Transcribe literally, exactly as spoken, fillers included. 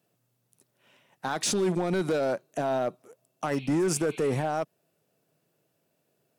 Actually, one of the uh, ideas that they have